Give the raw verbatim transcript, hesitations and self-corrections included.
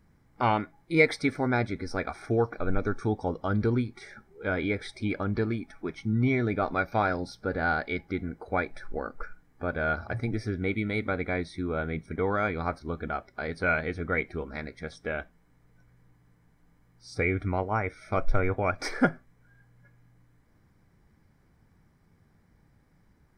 Um, E X T four Magic is like a fork of another tool called Undelete, uh, E X T Undelete, which nearly got my files, but uh, it didn't quite work. But uh, I think this is maybe made by the guys who uh, made Fedora. You'll have to look it up. Uh, it's a it's a great tool, man. It just uh, saved my life. I'll tell you what.